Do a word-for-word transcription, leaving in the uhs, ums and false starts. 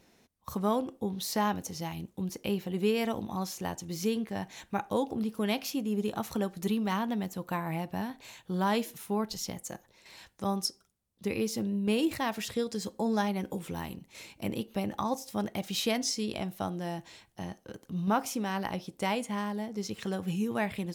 Gewoon om samen te zijn, om te evalueren, om alles te laten bezinken. Maar ook om die connectie die we die afgelopen drie maanden met elkaar hebben, live voor te zetten. Want er is een mega verschil tussen online en offline. En ik ben altijd van efficiëntie en van de uh, het maximale uit je tijd halen. Dus ik geloof heel erg in het